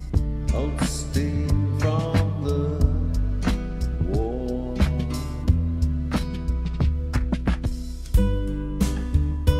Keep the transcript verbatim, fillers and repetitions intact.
Outstaying from the war.